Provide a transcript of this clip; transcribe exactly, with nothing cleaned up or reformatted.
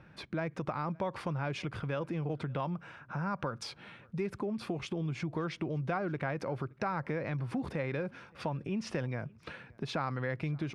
Het blijkt dat de aanpak van huiselijk geweld in Rotterdam hapert. Dit komt volgens de onderzoekers door onduidelijkheid over taken en bevoegdheden van instellingen. De samenwerking tussen